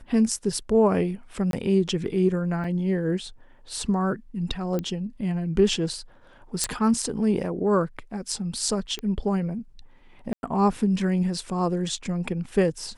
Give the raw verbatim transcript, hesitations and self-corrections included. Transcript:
Hence this boy, from the age of eight or nine years, smart, intelligent, and ambitious, was constantly at work at some such employment, and often during his father's drunken fits